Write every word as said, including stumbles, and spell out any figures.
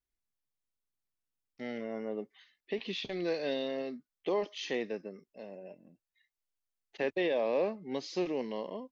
Hı, anladım. Peki şimdi e, dört şey dedin. E, tereyağı, mısır unu,